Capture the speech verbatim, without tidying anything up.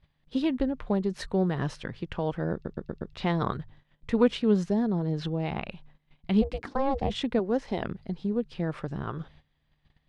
He had been appointed schoolmaster, he told her, town, to which he was then on his way, and he declared they should go with him, and he would care for them.